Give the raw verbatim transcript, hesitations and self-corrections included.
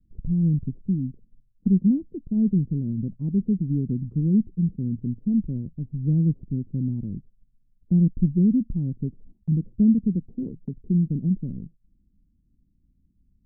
Power and prestige, it is not surprising to learn that Abacus wielded great influence in temporal as well as spiritual matters, that it pervaded politics and extended to the courts of kings and emperors.